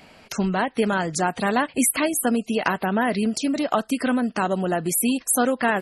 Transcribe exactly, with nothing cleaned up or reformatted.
थुम्बा तेमाल जात्राला स्थायी समिति आतामा रिमठिमरी अतिक्रमण ताबमुला बिसी सरोकार